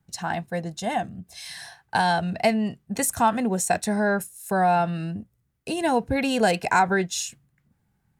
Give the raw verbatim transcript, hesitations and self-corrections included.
time for the gym. Um, and this comment was said to her from, you know, a pretty like average